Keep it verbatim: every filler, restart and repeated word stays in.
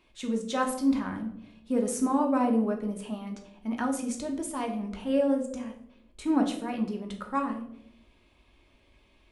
She was just in time. He had a small riding whip in his hand, and Elsie stood beside him, pale as death, too much frightened even to cry.